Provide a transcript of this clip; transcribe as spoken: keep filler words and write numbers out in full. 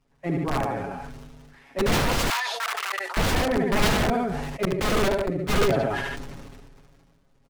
and brighter. And brighter and brighter and brighter and brighter.